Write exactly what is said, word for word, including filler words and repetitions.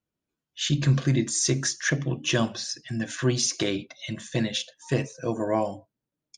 She completed six triple jumps in the free skate and finished fifth overall.